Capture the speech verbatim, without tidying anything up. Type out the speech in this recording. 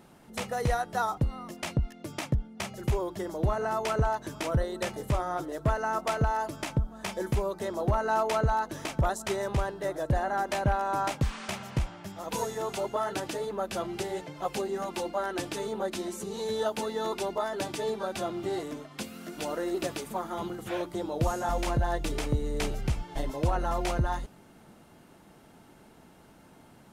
Tika yada il faut que ma wala wala moray da ke fahame bala bala il faut que ma wala wala parce que man daga dara dara apoyo gobana kai makamde apoyo gobana kai majesi apoyo gobana kai makamde moray da ke faham il faut que ma wala wala de ay ma wala wala